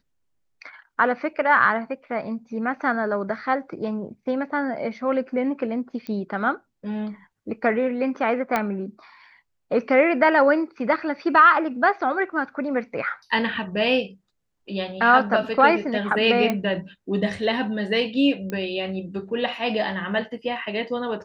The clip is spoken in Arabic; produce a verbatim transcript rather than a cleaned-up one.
على فكرة على فكرة انتي مثلا لو دخلت يعني في مثلا شغل كلينيك اللي انتي فيه، تمام، امم. الكارير اللي انتي عايزة تعمليه، الكارير ده لو انتي داخلة فيه بعقلك بس عمرك ما هتكوني مرتاحة. انا حباه، يعني اه حابة طب فكرة كويس انك التغذية حباه. جدا وداخلها بمزاجي ب... يعني بكل حاجة، انا عملت فيها حاجات وانا